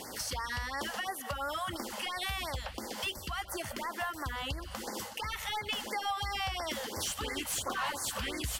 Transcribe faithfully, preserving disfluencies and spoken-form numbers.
עכשיו אז בואו נתקרר, נקפוץ יחדיו למים, ככה נתעורר. שפריץ, שפרץ, שפריץ,